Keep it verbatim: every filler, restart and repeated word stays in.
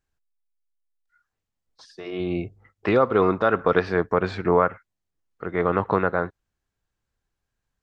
Sí, te iba a preguntar por ese, por ese lugar, porque conozco una canción.